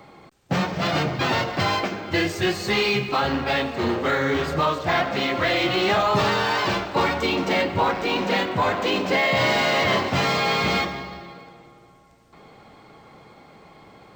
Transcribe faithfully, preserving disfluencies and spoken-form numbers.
This is C Fun, Vancouver's most happy radio. fourteen ten, fourteen ten, fourteen ten.